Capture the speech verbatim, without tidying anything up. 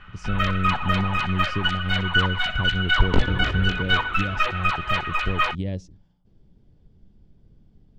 the same monotony sitting behind the desk, typing reports every single day. Yes, I have to type reports. Yes.